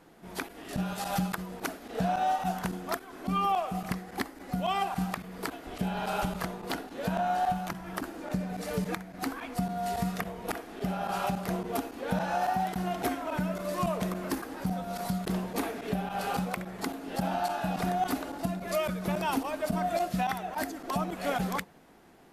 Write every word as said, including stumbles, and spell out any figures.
Pode cantar, pode palma e canta.